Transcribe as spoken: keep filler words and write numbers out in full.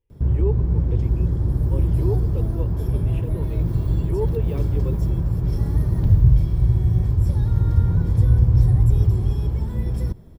योग कुंडलिनी और योग तत्व उपनिषदों ने योग याज्ञवल्क्य